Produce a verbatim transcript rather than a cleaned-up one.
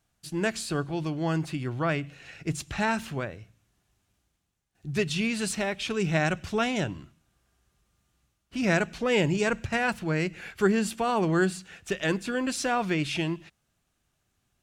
This next circle, the one to your right, it's pathway. That Jesus actually had a plan. He had a plan. He had a pathway for his followers to enter into salvation